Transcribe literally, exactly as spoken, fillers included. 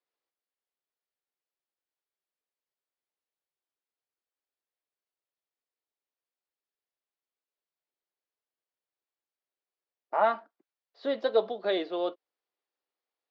啊，所以这个不可以说